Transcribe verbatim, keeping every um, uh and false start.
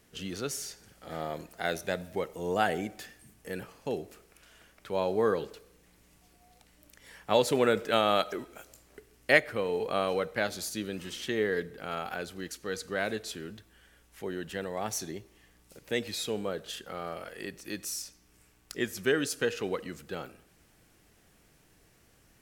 Jesus um, as that brought light and hope to our world. I also want to uh, echo uh, what Pastor Stephen just shared uh, as we express gratitude for your generosity. Thank you so much. Uh, it, it's it's very special what you've done.